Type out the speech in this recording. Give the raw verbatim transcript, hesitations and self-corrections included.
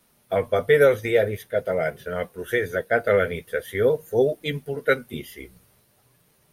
El paper dels diaris catalans en el procés de catalanització fou importantíssim.